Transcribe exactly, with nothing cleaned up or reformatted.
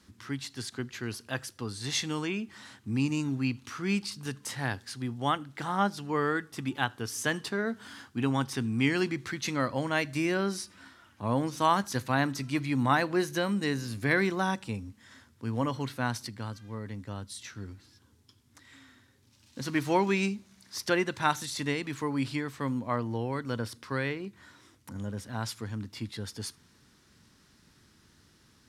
We preach the scriptures expositionally, meaning we preach the text. We want God's word to be at the center. We don't want to merely be preaching our own ideas, our own thoughts. If I am to give you my wisdom, this is very lacking. We want to hold fast to God's word and God's truth. And so before we study the passage today, before we hear from our Lord, let us pray and let us ask for him to teach us this